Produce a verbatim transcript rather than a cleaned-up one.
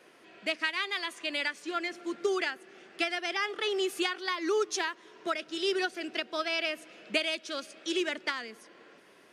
Dejarán a las generaciones futuras que deberán reiniciar la lucha por equilibrios entre poderes, derechos y libertades.